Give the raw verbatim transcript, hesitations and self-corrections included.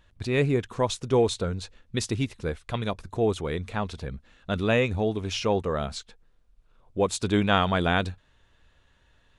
But ere he had crossed the door-stones, Mister Heathcliff, coming up the causeway, encountered him, and laying hold of his shoulder, asked, "What's to do now, my lad?"